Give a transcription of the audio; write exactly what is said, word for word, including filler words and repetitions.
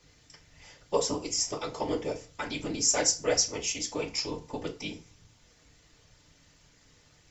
Also, it is not uncommon to have unevenly sized breasts when she is going through puberty.